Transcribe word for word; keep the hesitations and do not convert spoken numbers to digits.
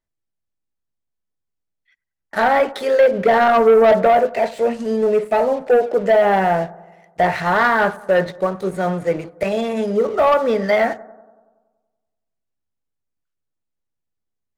Ai, que legal! Eu adoro cachorrinho. Me fala um pouco da, da raça, de quantos anos ele tem e o nome, né?